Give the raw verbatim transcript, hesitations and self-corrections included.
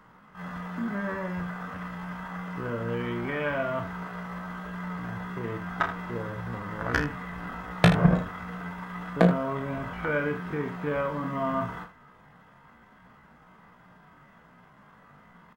So there you go. So we're going to try to take that one off.